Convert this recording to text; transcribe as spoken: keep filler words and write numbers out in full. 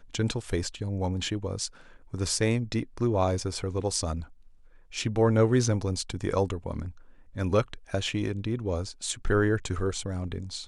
gentle-faced young woman she was, with the same deep blue eyes as her little son. She bore no resemblance to the elder woman, and looked, as she indeed was, superior to her surroundings.